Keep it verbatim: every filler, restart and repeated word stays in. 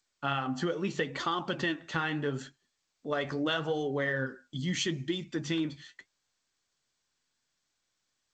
um, to at least a competent kind of like level where you should beat the teams.